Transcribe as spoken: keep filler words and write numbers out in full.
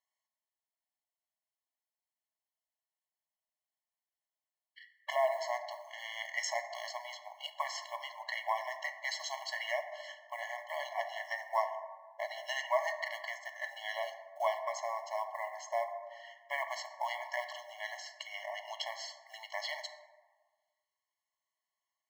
Claro, exacto, eh, exacto, eso mismo. Y pues lo mismo que igualmente eso solo sería, por ejemplo, el, a nivel de lenguaje. A nivel de lenguaje creo que es el, el nivel al cual más avanzado por ahora está, pero pues obviamente hay otros niveles que hay muchas limitaciones.